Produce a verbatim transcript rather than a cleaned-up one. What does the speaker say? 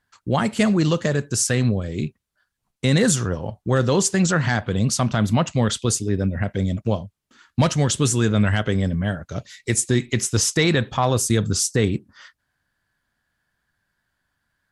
Why can't we look at it the same way in Israel, where those things are happening, sometimes much more explicitly than they're happening in, well, much more explicitly than they're happening in America. It's the it's the stated policy of the state